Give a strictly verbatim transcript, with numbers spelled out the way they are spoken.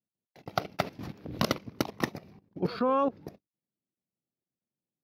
Ушел.